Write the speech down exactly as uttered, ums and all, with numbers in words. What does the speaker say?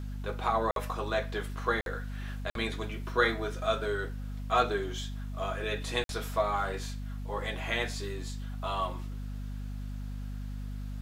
the power of collective prayer. That means when you pray with other others, uh, it intensifies or enhances um,